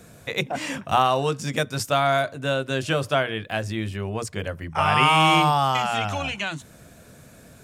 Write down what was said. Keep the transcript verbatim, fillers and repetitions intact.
Uh, we'll just get the star the, the show started as usual. What's good, everybody? Ah.